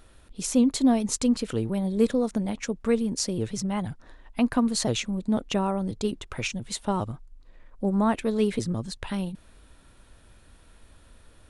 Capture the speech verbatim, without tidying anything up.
He seemed to know instinctively when a little of the natural brilliancy of his manner and conversation would not jar on the deep depression of his father, or might relieve his mother's pain.